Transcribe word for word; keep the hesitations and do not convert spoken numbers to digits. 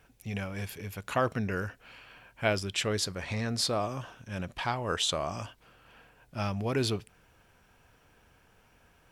You know, if, if a carpenter has the choice of a handsaw and a power saw, um, what is a